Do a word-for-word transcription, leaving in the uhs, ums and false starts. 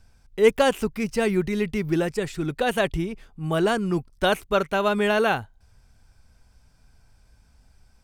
एका चुकीच्या युटिलिटी बिलाच्या शुल्कासाठी मला नुकताच परतावा मिळाला.